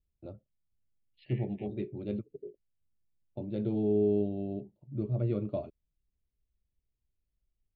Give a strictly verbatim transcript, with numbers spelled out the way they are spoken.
เนาะคือผมปกติผมจะดูผมจะดูดูภาพยนตร์ก่อน